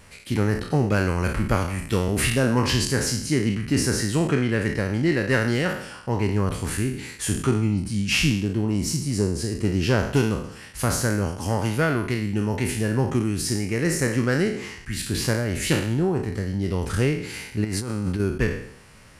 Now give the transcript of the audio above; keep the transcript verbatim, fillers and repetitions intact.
qu'il en est emballant la plupart du temps. Au final, Manchester City a débuté sa saison comme il avait terminé la dernière, en gagnant un trophée, ce Community Shield dont les Citizens étaient déjà tenants face à leur grand rival auquel il ne manquait finalement que le Sénégalais Sadio Mané, puisque Salah et Firmino étaient alignés d'entrée. Les hommes de Pep